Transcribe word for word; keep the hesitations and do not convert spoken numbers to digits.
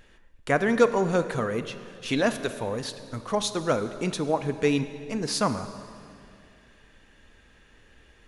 Gathering up all her courage, she left the forest and crossed the road into what had been, in the summer,